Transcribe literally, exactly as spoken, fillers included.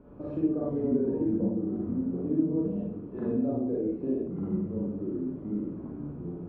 週間分でできるというふうになってるし、